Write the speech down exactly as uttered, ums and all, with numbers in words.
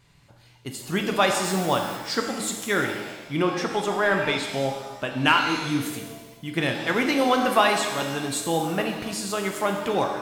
It's three devices in one. Triple the security. You know triples are rare in baseball, but not at Eufy. You can have everything in one device rather than install many pieces on your front door.